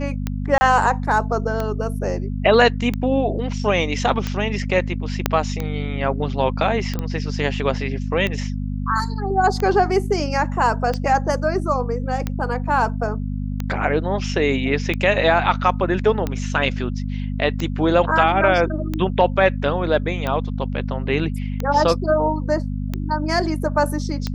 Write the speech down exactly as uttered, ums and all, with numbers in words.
que é a capa da, da série. Ela é tipo um Friends, sabe Friends, que é tipo, se passa em alguns locais? Eu não sei se você já chegou a assistir Friends. Ah, eu acho que eu já vi sim, a capa. Acho que é até dois homens, né, que tá na capa. Cara, eu não sei. Eu sei que é, a, a capa dele tem o nome, Seinfeld. É tipo, ele é um ah, cara que... de um topetão, ele é bem alto o topetão dele. Eu Só... acho que eu deixei na minha lista pra assistir, tipo,